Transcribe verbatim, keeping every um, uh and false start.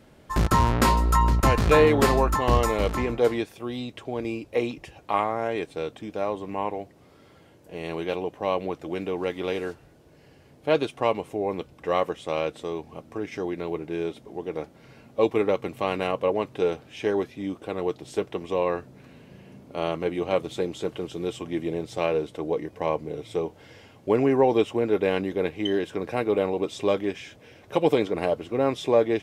Alright, today we're going to work on a B M W three twenty-eight i. It's a two thousand model, and we got a little problem with the window regulator. I've had this problem before on the driver's side, so I'm pretty sure we know what it is, but we're going to open it up and find out. But I want to share with you kind of what the symptoms are. Uh, maybe you'll have the same symptoms, and this will give you an insight as to what your problem is. So when we roll this window down, you're going to hear it's going to kind of go down a little bit sluggish. A couple things going to happen. It's going to go down sluggish.